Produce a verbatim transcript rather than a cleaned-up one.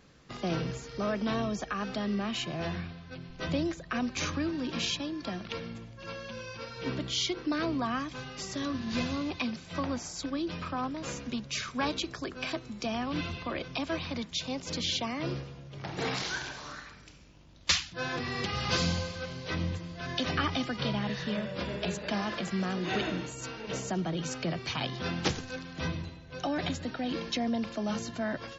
Things, Lord knows, I've done my share. Things I'm truly ashamed of. But should my life, so young and full of sweet promise, be tragically cut down before it ever had a chance to shine? If I ever get out of here, as God is my witness, somebody's gonna pay. Or as the great German philosopher